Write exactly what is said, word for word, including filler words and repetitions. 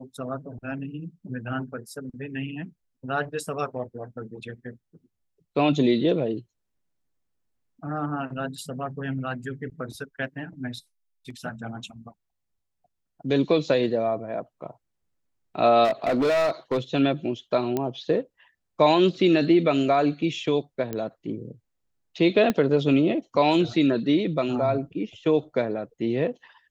लोकसभा तो है नहीं, विधान परिषद भी नहीं है, राज्यसभा को अपलोड कर दीजिए फिर। सोच लीजिए भाई। हाँ हाँ, राज्यसभा को हम राज्यों की परिषद कहते हैं, मैं इसके साथ जाना चाहूंगा। बिल्कुल सही जवाब है आपका। अ, अगला क्वेश्चन मैं पूछता हूँ आपसे, कौन सी नदी बंगाल की शोक कहलाती है? ठीक है, फिर से सुनिए, कौन अच्छा। सी नदी हाँ बंगाल की शोक कहलाती है?